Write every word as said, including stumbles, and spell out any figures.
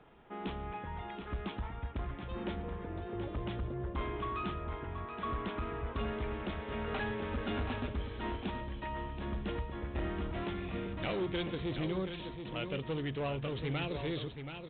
trenta-sis minuts, la tertúlia habitual dels dimarts és